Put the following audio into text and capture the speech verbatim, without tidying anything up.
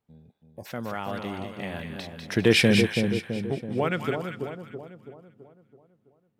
ephemerality and tradition. One of the